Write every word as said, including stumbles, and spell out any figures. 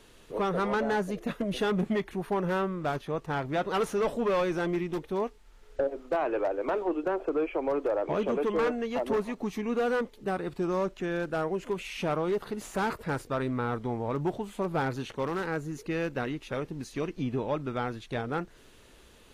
کنم هم من نزدیکتر میشم به میکروفون هم بچه ها تقویت. الان صدا خوبه آقای ضمیری دکتر؟ بله بله من حدودا صدای شما رو دارم. آقای دکتر من یه توضیح کوچولو دادم در ابتدا که در واقع گفت شرایط خیلی سخت هست برای مردم و حالا بخصوص ورزشکاران عزیز که در یک شرایط بسیار ایدئال به ورزش کردن